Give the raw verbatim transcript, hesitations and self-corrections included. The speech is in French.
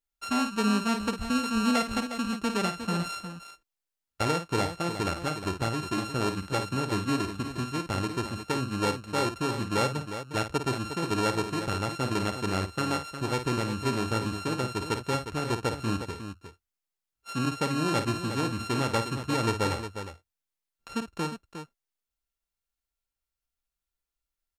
France de nos entreprises ni l'attractivité de la France. Alors que la France est la place de Paris et au sein du classement des lieux les plus prisés par l'écosystème du Web trois autour du globe, la proposition de loi votée par l'Assemblée nationale fin mars pourrait pénaliser nos ambitions dans ce secteur plein d'opportunités. Nous saluons la décision du Sénat d'assouplir le volet. Crypto.